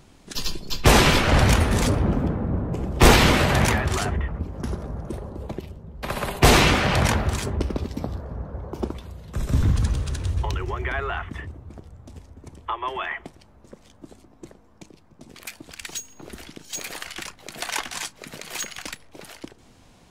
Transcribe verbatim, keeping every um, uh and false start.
Left. On my way.